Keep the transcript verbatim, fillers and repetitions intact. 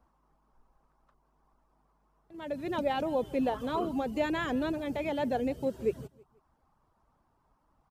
ಮಾಡಿದ್ವಿ, ನಾವ್ ಯಾರು ಒಪ್ಪಿಲ್ಲ. ನಾವು ಮಧ್ಯಾಹ್ನ ಹನ್ನೊಂದು ಗಂಟೆಗೆ ಎಲ್ಲ ಧರಣಿ ಕೂತ್ವಿ.